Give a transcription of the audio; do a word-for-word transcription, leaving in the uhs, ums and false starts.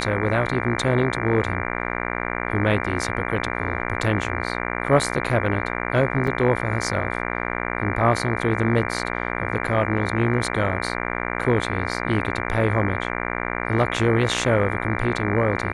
her without even turning toward him, who made these hypocritical pretensions, crossed the cabinet, opened the door for herself, and passing through the midst of the cardinal's numerous guards, courtiers eager to pay homage, the luxurious show of a competing royalty